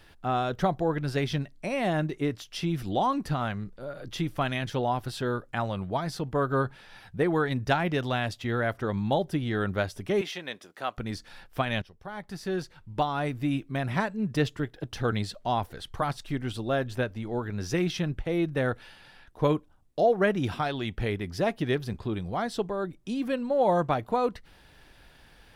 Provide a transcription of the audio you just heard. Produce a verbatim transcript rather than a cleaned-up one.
uh, Trump Organization and its chief, longtime uh, chief financial officer, Alan Weisselberger. They were indicted last year after a multi-year investigation into the company's financial practices by the Manhattan District Attorney's Office. Prosecutors allege that the organization paid their, quote, already highly paid executives, including Weisselberg, even more by, quote,